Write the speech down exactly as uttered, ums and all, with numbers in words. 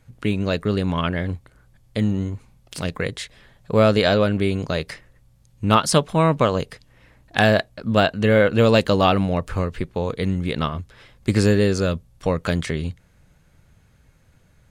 being like really modern and like rich, while the other one being like not so poor, but like uh, but there there were like a lot of more poor people in Vietnam because it is a poor country.